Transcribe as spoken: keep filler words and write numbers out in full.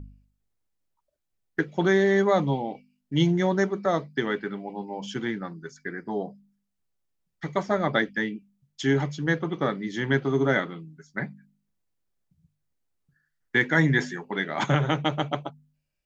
でこれはあの人形ねぶたって言われているものの種類なんですけれど、高さがだいたいじゅうはちメートルからにじゅうメートルぐらいあるんですね。でかいんですよ、これが。